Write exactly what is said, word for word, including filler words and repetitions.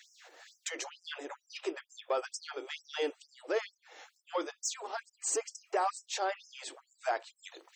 To join in a weekend by the time it made landfall there, more than two hundred sixty thousand Chinese were evacuated.